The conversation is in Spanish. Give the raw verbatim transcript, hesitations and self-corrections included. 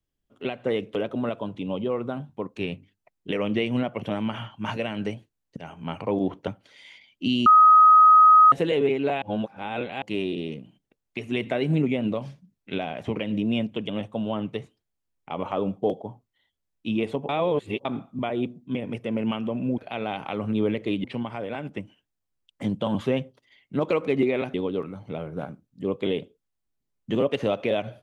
la trayectoria como la continuó Jordan, porque LeBron James es una persona más, más grande, o sea, más robusta, y se le ve la, como a- a que, que le está disminuyendo la, su rendimiento, ya no es como antes, ha bajado un poco. Y eso ah, o sea, va a ir me, me esté mermando mucho a, la- a los niveles que he hecho más adelante. Entonces, no creo que llegue a las Diego Jordan, la verdad. Yo creo que le, yo creo que se va a quedar.